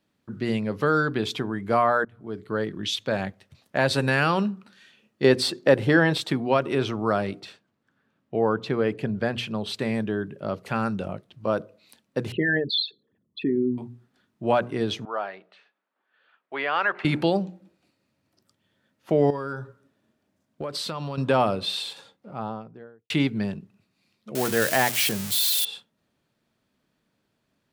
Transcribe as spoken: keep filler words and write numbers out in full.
being a verb is to regard with great respect. As a noun, it's adherence to what is right or to a conventional standard of conduct, but adherence to what is right. We honor people for what someone does, uh, their achievement or their actions.